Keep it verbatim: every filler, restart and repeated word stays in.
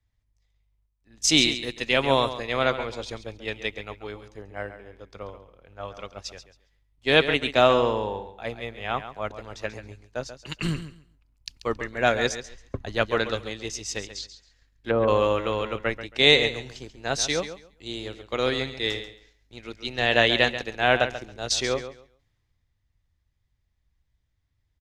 Sí, eh, teníamos, teníamos la conversación pendiente que no pudimos terminar en el otro, en la otra ocasión. Yo he practicado M M A o artes marciales mixtas por primera vez allá por el dos mil dieciséis. Lo, lo, lo practiqué en un gimnasio y recuerdo bien que mi rutina era ir a entrenar al gimnasio.